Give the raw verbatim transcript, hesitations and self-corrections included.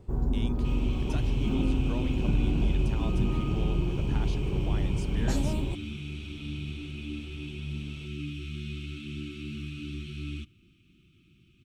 Incorporated. Kentucky Eagles, a growing company in need of talented people with a passion for wine and spirits.